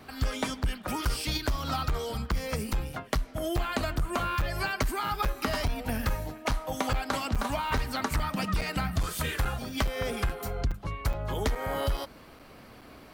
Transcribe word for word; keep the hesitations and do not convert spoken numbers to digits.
I know you've been pushing all alone, yeah. Why not rise and try again? Why not rise and try again? I push it up, yeah. Oh.